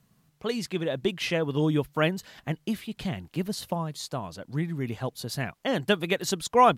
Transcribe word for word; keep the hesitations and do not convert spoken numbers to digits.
Please give it a big share with all your friends. And if you can, give us five stars. That really, really helps us out. And don't forget to subscribe.